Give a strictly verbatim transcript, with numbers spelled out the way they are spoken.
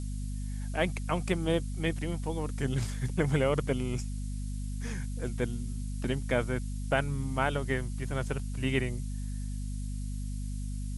Aunque me, me deprime un poco porque el, el emulador del, el del Dreamcast es tan malo que empiezan a hacer flickering.